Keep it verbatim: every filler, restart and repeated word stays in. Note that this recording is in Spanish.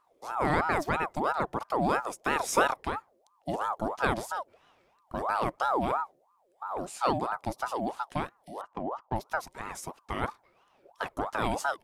Ciudadanas van a tener la oportunidad de estar cerca y de encontrarse con ella tenga noción de lo que esto significa y esto es aceptar, encontrarse